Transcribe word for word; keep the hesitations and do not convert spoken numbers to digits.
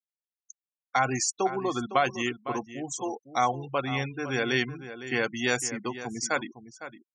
Aristóbulo del Valle propuso a un pariente de Alem que había sido comisario.